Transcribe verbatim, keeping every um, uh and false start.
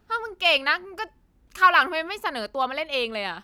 ถ้ามึงเก่งนะก็คราวหลังทำไมไม่เสนอตัวมาเล่นเองเลยอะ